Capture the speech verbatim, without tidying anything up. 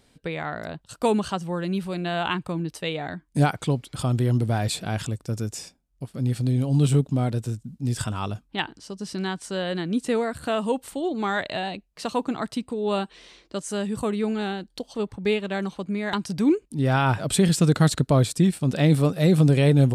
per jaar uh, gekomen gaat worden. In ieder geval in de aankomende twee jaar. Ja, klopt. Gewoon weer een bewijs eigenlijk dat het... Of in ieder geval nu een onderzoek, maar dat het niet gaan halen. Ja, dus dat is inderdaad uh, nou, niet heel erg uh, hoopvol. Maar uh, ik zag ook een artikel uh, dat uh, Hugo de Jonge toch wil proberen daar nog wat meer aan te doen. Ja, op zich is dat ook hartstikke positief. Want een van, een van de redenen